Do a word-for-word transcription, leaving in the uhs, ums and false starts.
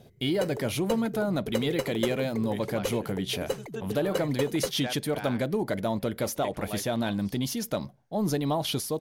И я докажу вам это на примере карьеры Новака Джоковича. В далеком две тысячи четвёртом году, когда он только стал профессиональным теннисистом, он занимал шестьсот